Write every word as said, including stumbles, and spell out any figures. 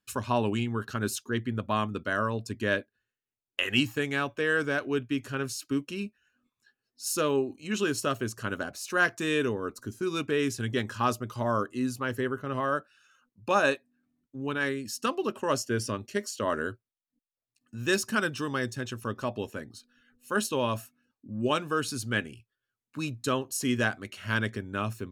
for Halloween, we're kind of scraping the bottom of the barrel to get anything out there that would be kind of spooky. So usually the stuff is kind of abstracted or it's Cthulhu based. And again, cosmic horror is my favorite kind of horror. But when I stumbled across this on Kickstarter, this kind of drew my attention for a couple of things. First off, one versus many. We don't see that mechanic enough in